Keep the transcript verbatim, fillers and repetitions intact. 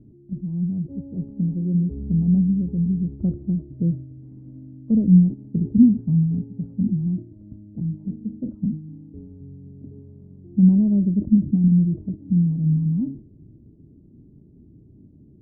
Ja, ob du vielleicht schon regelmäßige Mama-Hörerin dieses Podcasts bist oder ihn jetzt für die Kindertraumreise gefunden hast, ganz herzlich willkommen. Normalerweise widme ich meine Meditation ja den Mamas.